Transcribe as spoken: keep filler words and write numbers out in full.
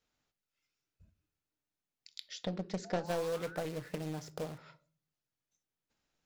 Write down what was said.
Что бы ты сказал Оле, поехали на сплав?